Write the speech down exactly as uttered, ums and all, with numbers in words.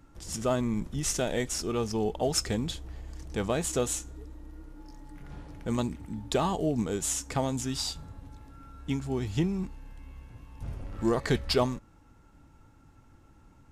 seinen Easter Eggs oder so auskennt, der weiß, dass wenn man da oben ist, kann man sich irgendwo hin Rocket Jump